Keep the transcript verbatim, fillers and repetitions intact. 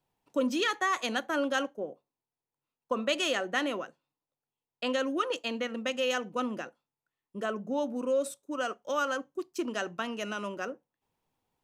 ko njiyata e natal ngal ko ko mbegeyal danewal e ngal woni e nder mbegeyal gongal ngal goobu ros kural olal kuccitngal bange nanongal